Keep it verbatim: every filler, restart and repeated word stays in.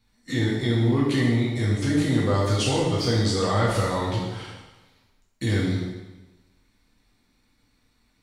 in, in looking, in thinking about this, one of the things that I found in